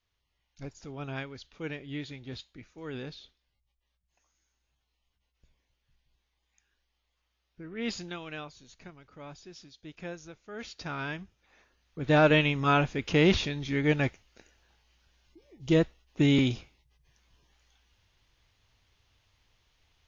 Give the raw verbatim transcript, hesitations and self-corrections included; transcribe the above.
That's the one I was putting using just before this. The reason no one else has come across this is because the first time, without any modifications, you're going to get the